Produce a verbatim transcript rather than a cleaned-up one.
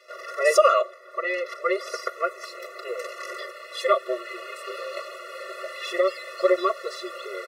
あれそうなの？これこれまず神経シュラポンって言うんですけど、シュラこれまず神経